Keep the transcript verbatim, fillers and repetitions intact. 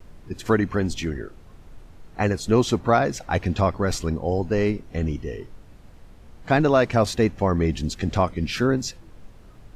It's Freddie Prinze Junior And it's no surprise I can talk wrestling all day, any day. Kinda like how State Farm agents can talk insurance